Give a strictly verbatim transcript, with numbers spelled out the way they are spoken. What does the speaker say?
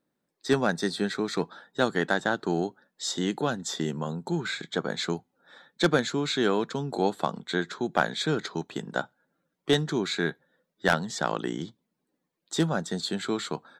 今晚建勋叔叔要给大家读《习惯启蒙故事》这本书。这本书是由中国纺织出版社出品的，编著是杨小黎。今晚建勋叔叔